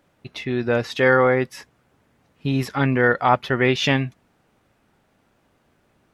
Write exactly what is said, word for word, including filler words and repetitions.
to the steroids. He's under observation.